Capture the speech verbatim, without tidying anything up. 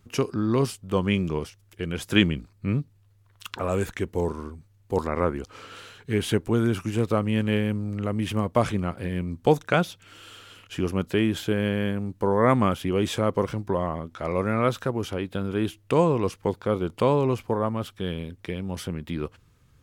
los domingos en streaming, ¿m? a la vez que por, por la radio. Eh, se puede escuchar también en la misma página en podcast. Si os metéis en programas y vais, a, por ejemplo, a Calor en Alaska, pues ahí tendréis todos los podcasts de todos los programas que, que hemos emitido.